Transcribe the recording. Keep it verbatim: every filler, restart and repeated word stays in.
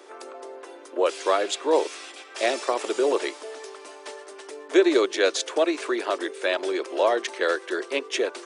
What drives growth and profitability? Videojet's twenty-three hundred family of large character inkjet